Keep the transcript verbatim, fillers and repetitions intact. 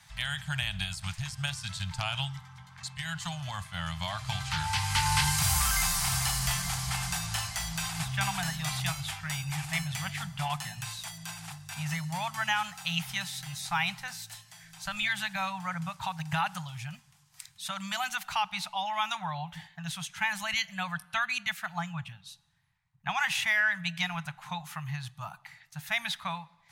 Eric Hernandez with his message entitled Spiritual Warfare of Our Culture. This gentleman that you'll see on the screen, his name is Richard Dawkins. He's a world-renowned atheist and scientist. Some years ago, wrote a book called The God Delusion, sold millions of copies all around the world, and this was translated in over thirty different languages. Now, I want to share and begin with a quote from his book. It's a famous quote.